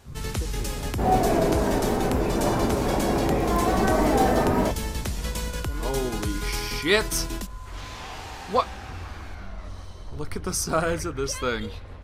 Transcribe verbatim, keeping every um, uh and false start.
Holy shit! What? Look at the size of this thing.